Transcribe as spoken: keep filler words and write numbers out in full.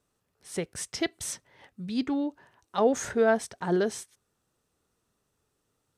Sechs Tipps, wie du aufhörst, alles